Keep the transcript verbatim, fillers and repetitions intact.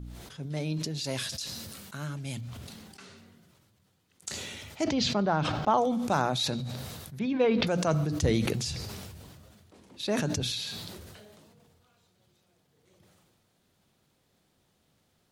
Gemeente zegt amen. Het is vandaag Palmpasen. Wie weet wat dat betekent? Zeg het eens.